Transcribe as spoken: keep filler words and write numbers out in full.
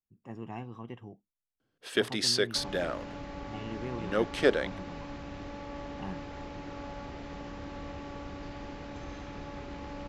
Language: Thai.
แต่สุดท้ายคือเขาจะถูก แล้วเขาจะไม่มี fifty-six down. ในเลเวลเดียว No กัน kidding. อ่า